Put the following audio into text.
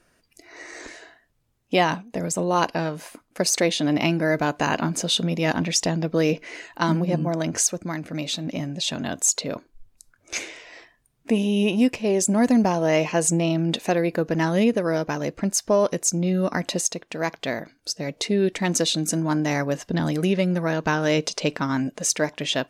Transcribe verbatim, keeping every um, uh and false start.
Yeah, there was a lot of frustration and anger about that on social media, understandably. Um, mm-hmm. We have more links with more information in the show notes, too. The U K's Northern Ballet has named Federico Bonelli, the Royal Ballet Principal, its new artistic director. So there are two transitions in one there, with Bonelli leaving the Royal Ballet to take on this directorship.